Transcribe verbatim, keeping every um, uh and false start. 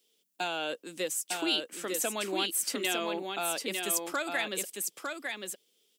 uh, this tweet uh, from this someone tweet wants to know, someone wants uh, to if, know this program uh, is, if this program is